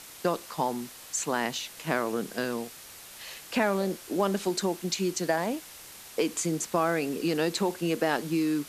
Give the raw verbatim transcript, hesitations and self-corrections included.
dot com slash Carolyn Earl. Carolyn, wonderful talking to you today. It's inspiring, you know, talking about you